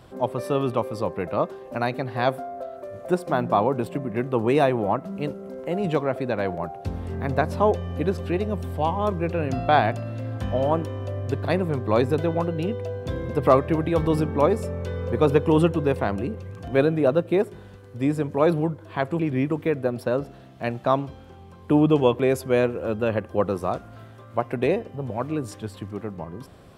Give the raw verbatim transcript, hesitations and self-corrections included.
of a serviced office operator, and I can have this manpower distributed the way I want in any geography that I want. And that's how it is creating a far greater impact on the kind of employees that they want to need, the productivity of those employees, because they're closer to their family, where in the other case, these employees would have to relocate themselves and come to the workplace where uh, the headquarters are. But today, the model is distributed models.